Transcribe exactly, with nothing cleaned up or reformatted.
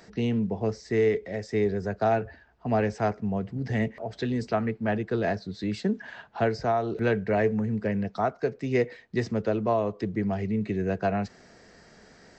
Team बहुत से ऐसे रज़ाकार हमारे साथ मौजूद हैं। ऑस्ट्रेलियन इस्लामिक मेडिकल एसोसिएशन हर साल ब्लड ड्राइव मुहिम का इनेकाद करती है, जिसमें तलबा और तिब्बी माहिरीन की रज़ाकाराना